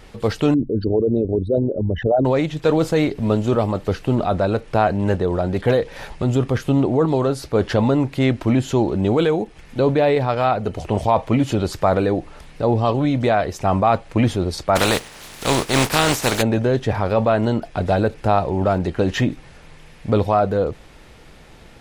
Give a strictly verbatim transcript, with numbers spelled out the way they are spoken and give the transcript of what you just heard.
پښتون ژغورنې غورځنګ مشران وایي چې تر اوسه منظور احمد پښتون عدالت ته نه دی وړاندې کړی. منظور پښتون وړ مورز په چمن کې پولیسو نیولې او بیا یې هغه د پښتونخوا پولیسو ته سپارلې او هغوی بیا اسلام آباد پولیسو ته سپارلې او امکان څرګندېده چې هغه به نن عدالت ته وړاندې کړل شي. بلخوا د